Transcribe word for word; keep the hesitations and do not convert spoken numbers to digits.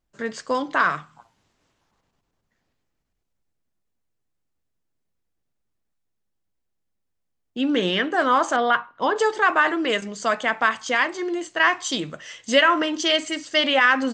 para descontar. Emenda, nossa, lá onde eu trabalho mesmo, só que a parte administrativa. Geralmente esses feriados